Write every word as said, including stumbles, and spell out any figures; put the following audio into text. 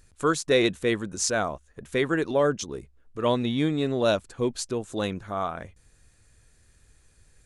First day had favored the South, had favored it largely, but on the Union left hope still flamed high.